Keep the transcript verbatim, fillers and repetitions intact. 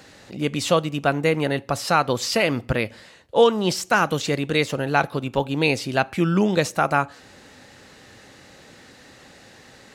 gli episodi di pandemia nel passato, sempre ogni stato si è ripreso nell'arco di pochi mesi. La più lunga è stata